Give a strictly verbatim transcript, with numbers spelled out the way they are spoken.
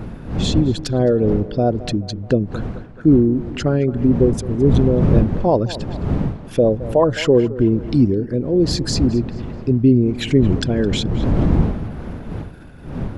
She was tired of the platitudes of Dunk, who, trying to be both original and polished, fell far short of being either and always succeeded in being extremely tiresome.